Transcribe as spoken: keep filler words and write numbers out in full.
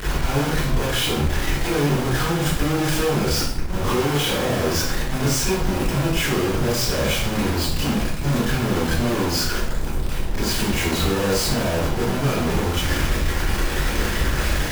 Our complexion, you know, becomes really famous, grayish eyes, and a simply immature mustache leaves deep in the congruent nose. His features were all small, but none aged.